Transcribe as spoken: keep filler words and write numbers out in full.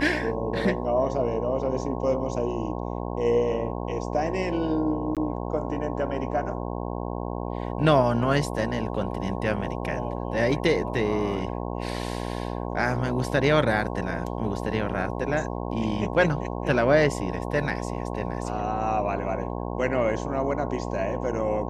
Venga, vamos a ver, vamos a ver si podemos ahí. Eh, ¿está en el continente americano? No, no está en el continente americano. De ahí te, te... Ah, me gustaría ahorrártela, me gustaría ahorrártela. Y bueno, te la voy a decir, está en Asia, está en Asia. Ah, vale, vale. Bueno, es una buena pista, ¿eh? Pero